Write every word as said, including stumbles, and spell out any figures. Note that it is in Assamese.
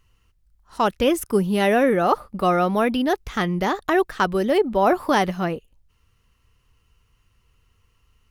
সতেজ কুঁহিয়াৰৰ ৰস গৰমৰ দিনত ঠাণ্ডা আৰু খাবলৈ বৰ সোৱাদ হয়।